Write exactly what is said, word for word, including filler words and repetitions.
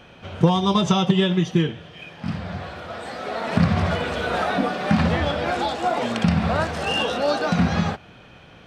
Puanlama saati gelmiştir.